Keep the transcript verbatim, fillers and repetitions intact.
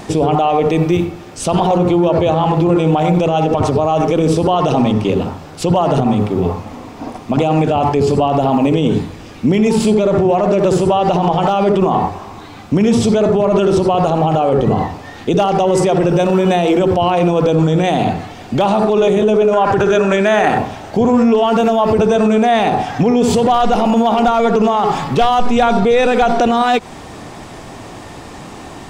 සුහඬාවටෙද්දී සමහරු කිව්වා අපේ හාමුදුරනේ මහින්ද රාජපක්ෂ පරාද කරේ සුබාදහමෙන් කියලා. සුබාදහමෙන් කිව්වා. මගේ අම්මේ තාත්තේ සුබාදහම නෙමෙයි. මිනිස්සු කරපු වරදට සුබාදහම හඬා වැටුණා. මිනිස්සු කරපු වරදට සුබාදහම හඬා වැටුණා. එදා දවසේ අපිට දැනුනේ නැහැ ඉර පායනව දැනුනේ නැහැ. ගහකොළ හෙලවෙනවා අපිට දැනුනේ නැහැ. කුරුල්ලෝ අඬනවා අපිට දැනුනේ නැහැ. මුළු සුබාදහමම හඬා වැටුණා. ජාතියක් බේරගත්ත නායක